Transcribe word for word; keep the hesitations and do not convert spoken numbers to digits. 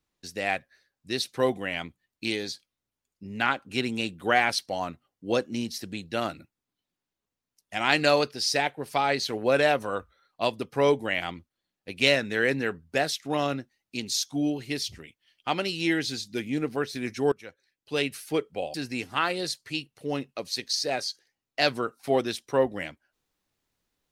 is that this program is not getting a grasp on what needs to be done. And I know at the sacrifice or whatever of the program, again, they're in their best run in school history. How many years has the University of Georgia played football? This is the highest peak point of success ever for this program.